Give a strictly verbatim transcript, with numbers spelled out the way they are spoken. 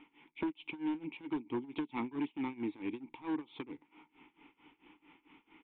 숄츠 총리는 최근 독일제 장거리 순항 미사일인 타우러스를